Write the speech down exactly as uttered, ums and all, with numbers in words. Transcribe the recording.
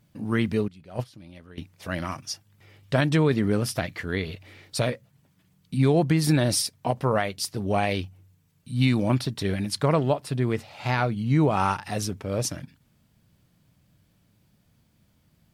rebuild your golf swing every three months. Don't do it with your real estate career. So your business operates the way you want it to, and it's got a lot to do with how you are as a person.